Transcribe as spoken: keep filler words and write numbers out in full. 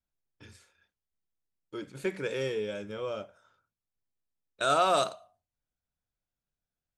فكرة ايه يعني هو؟ اه